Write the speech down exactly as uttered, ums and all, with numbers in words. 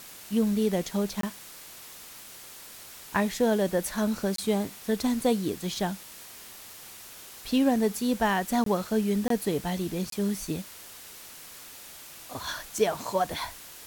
用力地抽插，而射了的苍和轩则站在椅子上，疲软的鸡巴在我和云的嘴巴里边休息。哦，贱货的，